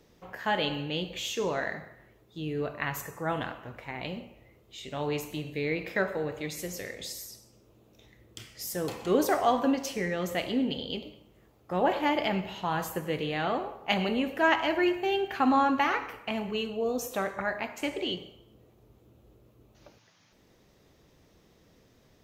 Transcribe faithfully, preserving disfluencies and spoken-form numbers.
Cutting, make sure you ask a grown-up, okay? You should always be very careful with your scissors. So those are all the materials that you need. Go ahead and pause the video, and when you've got everything, come on back and we will start our activity.